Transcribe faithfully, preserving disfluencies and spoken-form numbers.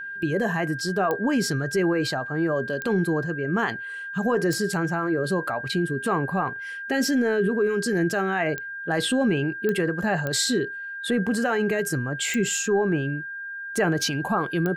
别的孩子知道为什么这位小朋友的动作特别慢，或者是常常有时候搞不清楚状况，但是呢如果用智能障碍来说明又觉得不太合适，所以不知道应该怎么去说明这样的情况，有没有